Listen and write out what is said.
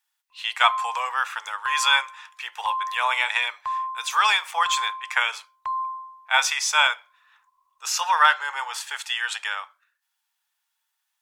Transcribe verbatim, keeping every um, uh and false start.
He got pulled over for no reason. People have been yelling at him. It's really unfortunate because, as he said, the civil rights movement was fifty years ago.